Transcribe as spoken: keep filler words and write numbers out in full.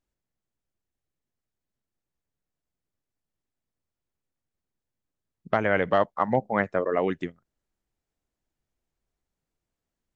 Vale, vale, va- vamos con esta, bro, la última.